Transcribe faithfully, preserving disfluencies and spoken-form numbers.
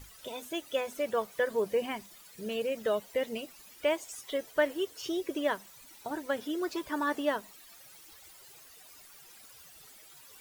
कैसे कैसे डॉक्टर होते हैं। मेरे डॉक्टर ने टेस्ट स्ट्रिप पर ही छींक दिया और वही मुझे थमा दिया।